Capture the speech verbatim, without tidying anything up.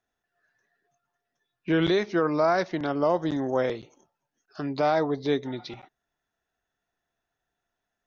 You live your life in a loving way, and die with dignity.